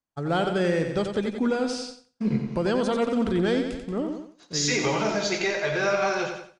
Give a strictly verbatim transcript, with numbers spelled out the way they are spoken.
hablar de dos películas. Podríamos hablar de un remake, ¿no? Sí, vamos a hacer, sí que en vez de hablar de dos